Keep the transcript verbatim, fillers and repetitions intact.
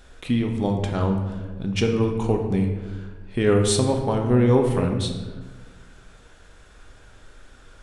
Key of Longtown, and General Courtney. Here are some of my very old friends.